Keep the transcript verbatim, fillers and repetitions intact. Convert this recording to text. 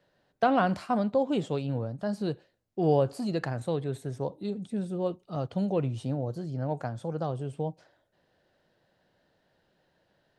当然他们都会说英文，但是我自己的感受就是说，因为就是说，呃，通过旅行我自己能够感受得到，就是说。